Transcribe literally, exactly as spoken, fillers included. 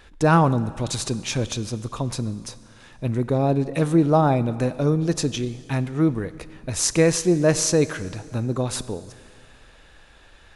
down on the Protestant churches of the continent, and regarded every line of their own liturgy and rubric as scarcely less sacred than the Gospel.